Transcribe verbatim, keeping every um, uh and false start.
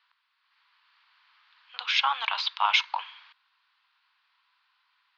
душа нараспашку.